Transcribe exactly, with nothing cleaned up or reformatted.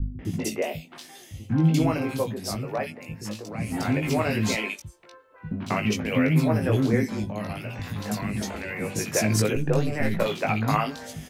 today. If you want to be focused on the right things at the right time, if you want to understand entrepreneur, if you want to know where you are on the path to entrepreneurial success, go to billionaire code dot com